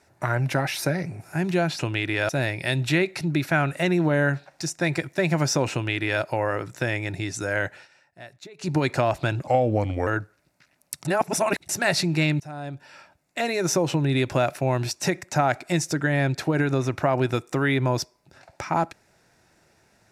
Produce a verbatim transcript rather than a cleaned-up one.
I'm Josh Sang. I'm Josh Social Media Sang. And Jake can be found anywhere. Just think think of a social media or a thing, and he's there. At Jakey Boy Kaufman, all one word. Now, Smashing Game Time. Any of the social media platforms, TikTok, Instagram, Twitter. Those are probably the three most pop.